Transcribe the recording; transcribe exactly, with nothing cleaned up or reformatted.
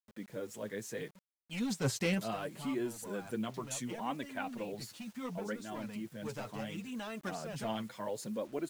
because, like I say, use the stamps. Uh, he is uh, the number two on the Capitals uh, right now in defense behind uh, John Carlson. But what is